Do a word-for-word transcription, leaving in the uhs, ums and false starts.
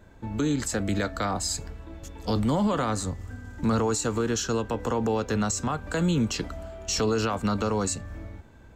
бильця біля каси. Одного разу Мирося вирішила попробувати на смак камінчик, що лежав на дорозі.